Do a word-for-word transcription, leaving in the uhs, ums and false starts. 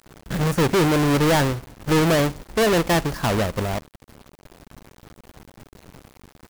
หนังสือพิมพ์มันมีหรือยังรู้ไหมเรื่องนั้นกลายเป็นข่าวใหญ่ไปแล้ว